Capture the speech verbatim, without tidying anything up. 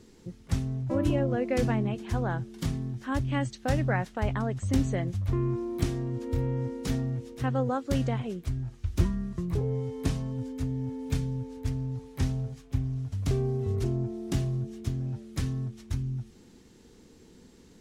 Audio logo by Nate Heller. Podcast photograph by Alex Simpson. Have a lovely day.